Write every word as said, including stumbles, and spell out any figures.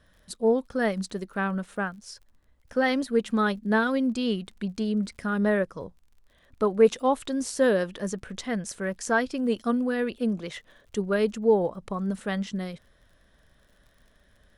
all claims to the crown of France, claims which might now indeed be deemed chimerical, but which often served as a pretence for exciting the unwary English to wage war upon the French nation.